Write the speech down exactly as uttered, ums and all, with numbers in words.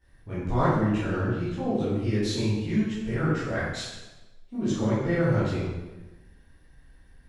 When Pod returned, he told him he had seen huge bear tracks. He was going bear hunting.